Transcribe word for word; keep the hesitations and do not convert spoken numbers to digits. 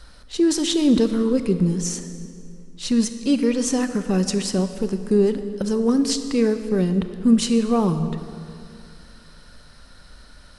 She was ashamed of her wickedness. She was eager to sacrifice herself for the good of the once dear friend whom she had wronged.